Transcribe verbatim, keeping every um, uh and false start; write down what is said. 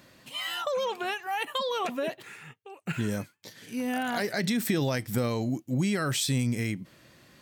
A little bit, right? A little bit. Yeah. Yeah. I, I do feel like, though, we are seeing a